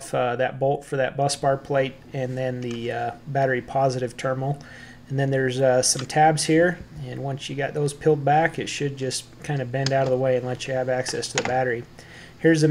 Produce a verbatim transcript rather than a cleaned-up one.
uh, that bolt for that bus bar plate and then the uh, battery positive terminal. And then there's uh, some tabs here, and once you got those peeled back, it should just kind of bend out of the way and let you have access to the battery. Here's the